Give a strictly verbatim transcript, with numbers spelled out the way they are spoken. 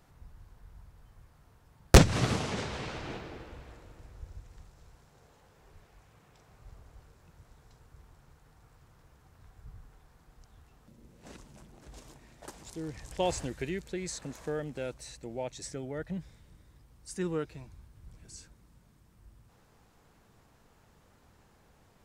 Mister Klausner, could you please confirm that the watch is still working? Still working, yes.